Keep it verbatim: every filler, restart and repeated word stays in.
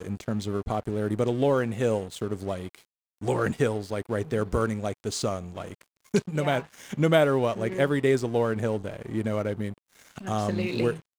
in terms of her popularity, but a Lauryn Hill, sort of like Lauryn Hill's like right there burning like the sun, like no yeah. matter no matter what, like every day is a Lauryn Hill day. You know what I mean? Absolutely. Um, where,